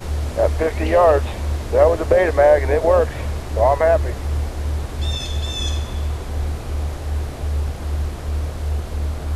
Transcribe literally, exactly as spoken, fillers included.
At fifty yards. That was a Betamax and it works, so I'm happy.